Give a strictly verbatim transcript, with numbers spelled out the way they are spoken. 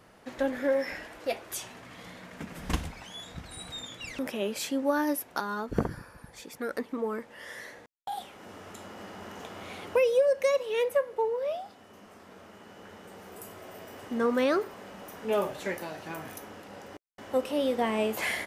I've done her yet. Okay, she was up. She's not anymore. Were you a good, handsome boy? No mail? No, it's right on the counter. Okay, you guys.